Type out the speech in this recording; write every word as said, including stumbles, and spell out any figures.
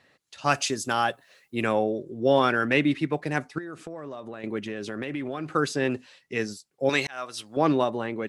touch is not, you know, one, or maybe people can have three or four love languages, or maybe one person is only has one love language.